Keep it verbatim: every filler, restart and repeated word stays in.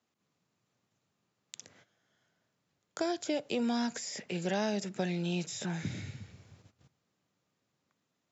катя и макс играют в больницу